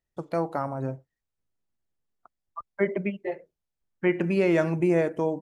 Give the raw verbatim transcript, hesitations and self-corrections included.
सकता है वो काम आ जाए। फिट भी है, फिट भी है, यंग भी है, तो